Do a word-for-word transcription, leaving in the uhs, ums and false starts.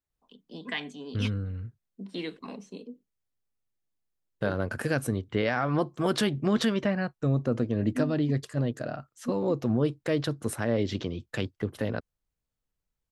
いい感じにできるかもしれない。だからなんかくがつに行って、いやもう、もうちょい、もうちょい見たいなって思った時のリカバリーが効かないから、そう思うともう一回ちょっと早い時期に一回行っておきたいな。